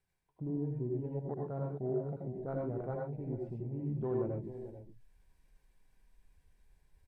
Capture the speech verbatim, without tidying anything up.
Clubes debían aportar con un capital de arranque de cien mil dólares.